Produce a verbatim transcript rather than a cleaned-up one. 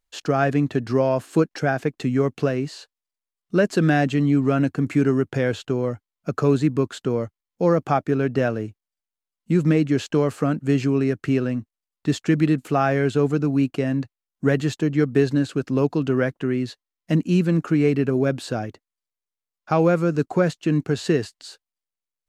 striving to draw foot traffic to your place? Let's imagine you run a computer repair store, a cozy bookstore, or a popular deli. You've made your storefront visually appealing, distributed flyers over the weekend, registered your business with local directories, and even created a website. However, the question persists.